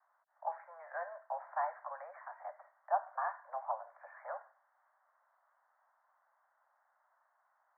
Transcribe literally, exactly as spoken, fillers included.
Of je nu een of vijf collega's hebt, dat maakt nogal een verschil.